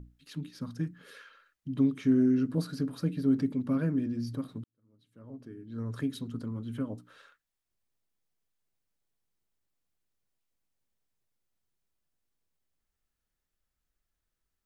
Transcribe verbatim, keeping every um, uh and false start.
fiction qui sortait. Donc euh, je pense que c'est pour ça qu'ils ont été comparés, mais les histoires sont totalement différentes et les intrigues sont totalement différentes.